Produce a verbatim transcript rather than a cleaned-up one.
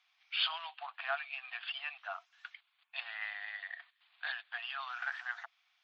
solo porque alguien defienda eh, el periodo del régimen